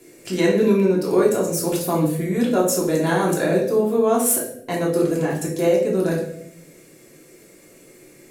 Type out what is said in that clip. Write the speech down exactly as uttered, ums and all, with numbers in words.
Cliënten noemden het ooit als een soort van vuur dat zo bijna aan het uitdoven was. En dat door ernaar te kijken, door daar